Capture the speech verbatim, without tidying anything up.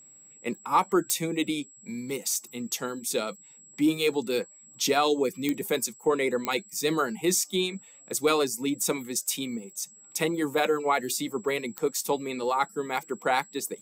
An opportunity missed in terms of being able to gel with new defensive coordinator Mike Zimmer and his scheme, as well as lead some of his teammates. ten-year veteran wide receiver Brandon Cooks told me in the locker room after practice that